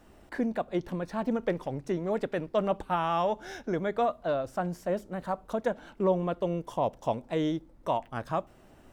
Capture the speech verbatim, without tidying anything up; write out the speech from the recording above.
ขึ้นกับไอ้ธรรมชาติที่มันเป็นของจริงไม่ว่าจะเป็นต้นมะพร้าวหรือไม่ก็เอ่อซันเซ็ตนะครับเขาจะลงมาตรงขอบของไอ้เกาะอะครับ